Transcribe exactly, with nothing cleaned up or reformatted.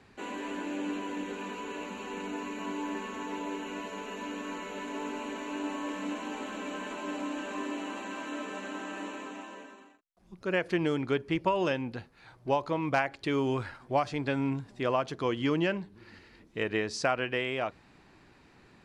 Good afternoon, good people, and welcome back to Washington Theological Union. It is Saturday,